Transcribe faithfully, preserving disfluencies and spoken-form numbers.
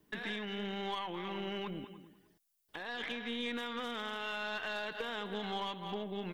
وعيون آخذين ما آتاهم ربهم